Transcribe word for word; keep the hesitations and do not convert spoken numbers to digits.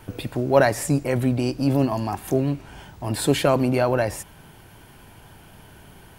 People, what I see every day, even on my phone, on social media, what I see.